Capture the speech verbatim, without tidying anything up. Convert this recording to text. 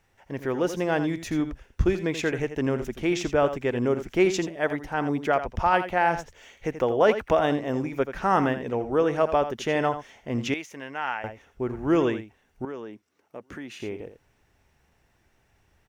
And if you're listening on YouTube, please make sure to hit the notification bell to get a notification every time we drop a podcast. Hit the like button and leave a comment. It'll really help out the channel, and Jason and I would really, really appreciate it.